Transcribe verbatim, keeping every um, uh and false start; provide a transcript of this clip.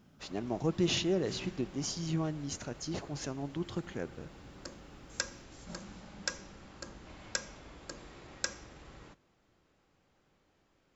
finalement repêché à la suite de décisions administratives concernant d'autres clubs.